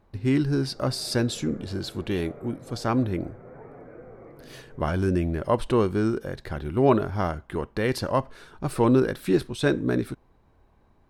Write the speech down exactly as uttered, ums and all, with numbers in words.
helheds- og sandsynlighedsvurdering ud fra sammenhængen. Vejledningen er opstået ved, at kardiologerne har gjort data op og fundet, at firs procent manif-